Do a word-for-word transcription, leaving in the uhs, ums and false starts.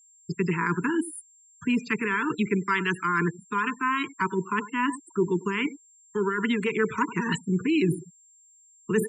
It's good to have with us. Please check it out. You can find us on Spotify, Apple Podcasts, Google Play, or wherever you get your podcasts. And please